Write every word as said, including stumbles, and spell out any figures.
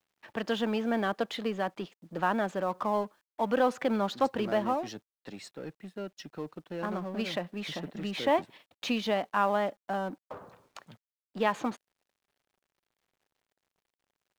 Pretože my sme natočili za tých dvanásť rokov obrovské množstvo príbehov. Nejaký, že tristo epizód, či koľko to je? Áno, vyše, vyše, vyše. vyše. Čiže, ale uh, ja som